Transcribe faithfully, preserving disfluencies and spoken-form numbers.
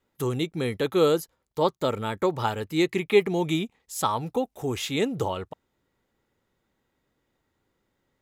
धोनीक मेळटकच तो तरणाटो भारतीय क्रिकेट मोगी सामको खोशयेन धोलपाक लागलो.